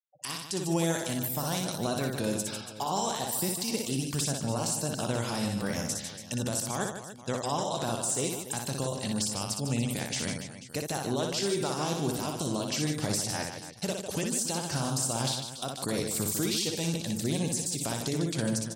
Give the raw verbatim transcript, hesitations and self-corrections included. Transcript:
activewear, and fine leather goods, all at fifty to eighty percent less than other high-end brands. And the best part? They're all about safe, ethical, and responsible manufacturing. Get that luxury vibe without the luxury price tag. Hit up quince dot com slash upgrade for free shipping and three hundred sixty-five day returns